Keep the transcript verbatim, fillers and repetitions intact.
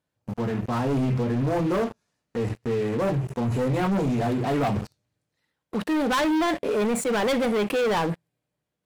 por el país y por el mundo, este, bueno, congeniamos y ahí, ahí vamos. ¿Ustedes bailan en ese ballet desde qué edad?